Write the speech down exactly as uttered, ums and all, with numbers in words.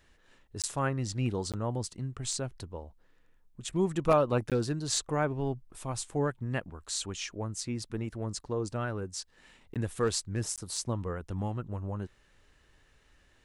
as fine as needles and almost imperceptible, which moved about like those indescribable phosphoric networks which one sees beneath one's closed eyelids in the first mists of slumber at the moment when one is